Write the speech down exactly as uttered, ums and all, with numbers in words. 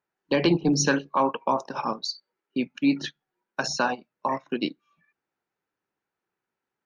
Letting himself out of the house, he breathed a sigh of relief.